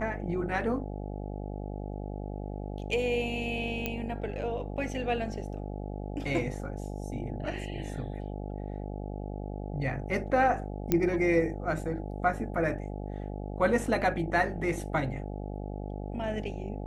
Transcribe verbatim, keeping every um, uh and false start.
y un aro. Eh, una pel- oh, pues el baloncesto. Eso es, sí, el baloncesto. Súper. Ya, esta yo creo que va a ser fácil para ti. ¿Cuál es la capital de España? Madrid.